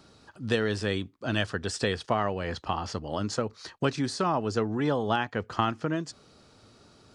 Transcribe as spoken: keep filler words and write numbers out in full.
there is a an effort to stay as far away as possible. And so what you saw was a real lack of confidence